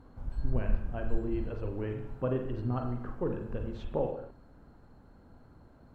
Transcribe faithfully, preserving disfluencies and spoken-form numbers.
went, I believe, as a Whig, but it is not recorded that he spoke.